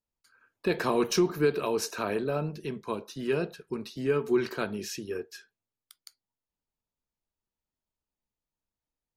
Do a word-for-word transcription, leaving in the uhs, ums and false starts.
Der Kautschuk wird aus Thailand importiert und hier vulkanisiert.